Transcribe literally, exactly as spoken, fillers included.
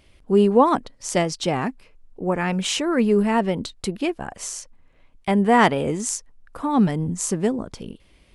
"We want," says Jack, "what I'm sure you haven't to give us, and that is common civility."